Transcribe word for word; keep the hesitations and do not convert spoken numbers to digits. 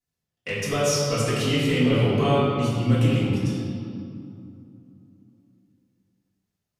Etwas, was der Kirche in Europa nicht immer gelingt.